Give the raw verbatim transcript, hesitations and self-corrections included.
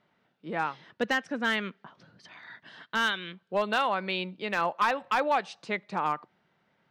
Yeah. But that's because I'm a loser. Um, well, no, I mean, you know, I, I watch TikTok